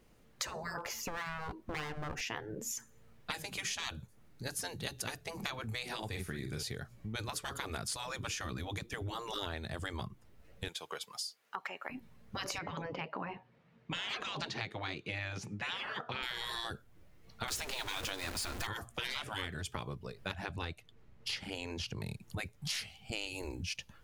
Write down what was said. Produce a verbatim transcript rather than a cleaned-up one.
to work through my emotions. I think you should. It's, an, it's I think that would be healthy for you this year. But let's work on that slowly but surely. We'll get through one line every month until Christmas. Okay, great. What's your golden takeaway? My golden takeaway is there are, I was thinking about it during the episode, there are five writers probably that have like changed me, like changed